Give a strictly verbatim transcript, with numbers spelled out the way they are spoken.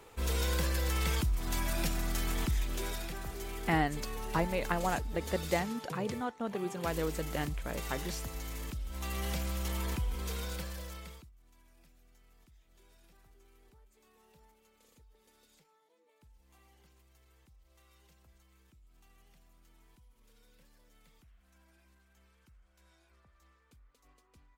And I may I want to like the dent. I did not know the reason why there was a dent, right? I just